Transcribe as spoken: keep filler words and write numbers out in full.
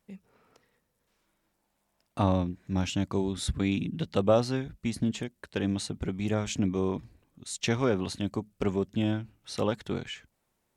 A máš nějakou svoji databázi písniček, kterými se probíráš, nebo z čeho je vlastně jako prvotně selektuješ?